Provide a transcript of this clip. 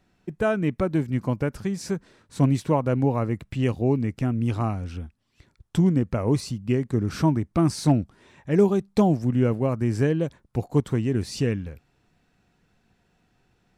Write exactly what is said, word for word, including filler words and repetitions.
Etta n'est pas devenue cantatrice, son histoire d'amour avec Pierrot n'est qu'un mirage. Tout n'est pas aussi gai que le chant des pinsons. Elle aurait tant voulu avoir des ailes pour côtoyer le ciel.